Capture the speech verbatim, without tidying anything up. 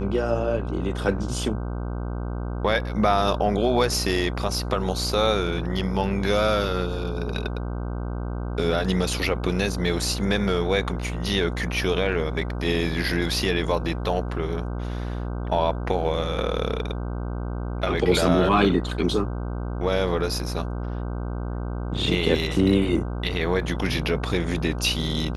mangas, les, les traditions. Ouais, bah en gros, ouais, c'est principalement ça, euh, ni manga, euh, euh, animation japonaise, mais aussi même, euh, ouais, comme tu dis, euh, culturel, avec des. Je vais aussi aller voir des temples euh, en rapport euh, Par avec rapport aux la. samouraïs, des trucs comme ça. Ouais, voilà, c'est ça. J'ai Et, capté. et ouais, du coup, j'ai déjà prévu des petits,